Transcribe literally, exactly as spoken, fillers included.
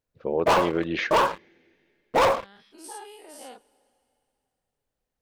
Foi outro nível de show.